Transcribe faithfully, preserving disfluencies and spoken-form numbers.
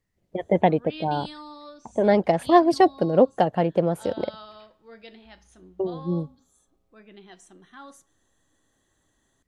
やってたりとか、あとなん radios, かサーフショップのロッカー cables. 借りてますよね。Uh, we're gonna have some うんうん。bulbs. We're gonna have some house